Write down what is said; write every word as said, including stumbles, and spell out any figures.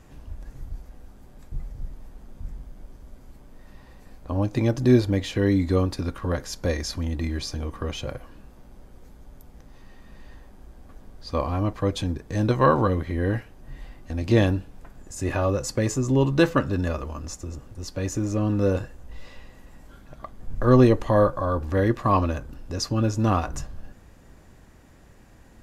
The only thing you have to do is make sure you go into the correct space when you do your single crochet. So I'm approaching the end of our row here, and again, see how that space is a little different than the other ones. The, the spaces on the earlier part are very prominent. This one is not.